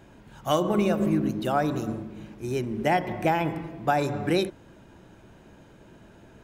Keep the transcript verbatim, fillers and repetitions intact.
How many of you will be joining in that gang by break?